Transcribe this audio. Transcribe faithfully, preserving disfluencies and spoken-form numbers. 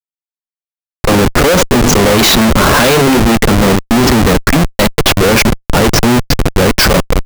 For the first installation, I highly recommend using the pre-packaged version of iTunes Play software.